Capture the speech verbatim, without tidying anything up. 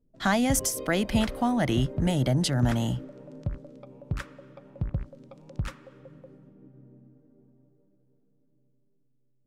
Highest spray paint quality made in Germany.